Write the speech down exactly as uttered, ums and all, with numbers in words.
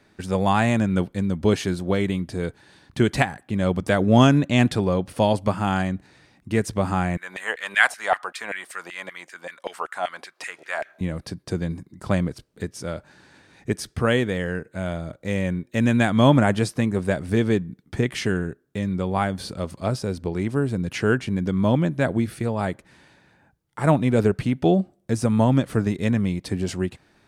There's the lion in the in the bushes waiting to to attack, you know, but that one antelope falls behind, gets behind, and there, and that's the opportunity for the enemy to then overcome and to take that, you know, to, to then claim its its uh its prey there. Uh, and and in that moment, I just think of that vivid picture in the lives of us as believers in the church, and in the moment that we feel like I don't need other people, is a moment for the enemy to just wreak.